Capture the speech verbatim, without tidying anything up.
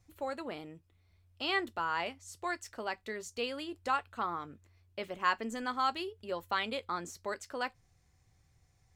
for the win. And by sports collectors daily dot com. If it happens in the hobby, you'll find it on Sports Collect.